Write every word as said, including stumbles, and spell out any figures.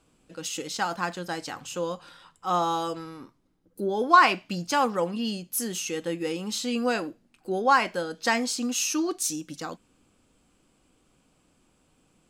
那个学校他就在讲说，呃，国外比较容易自学的原因是因为国外的占星书籍比较多，